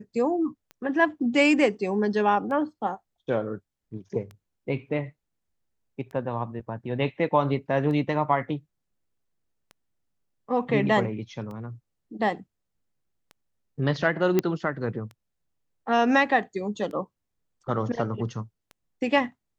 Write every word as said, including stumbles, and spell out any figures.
देती हूँ, मतलब दे ही देती हूँ मैं जवाब ना उसका। चलो ठीक है, देखते हैं कितना जवाब दे पाती हो, देखते हैं कौन जीतता है, जो जीतेगा पार्टी ओके देनी डन पड़ेगी। चलो है ना, डन। मैं स्टार्ट करूँगी तुम स्टार्ट कर रही हो? मैं करती हूँ, चलो करो, चलो पूछो। ठीक है,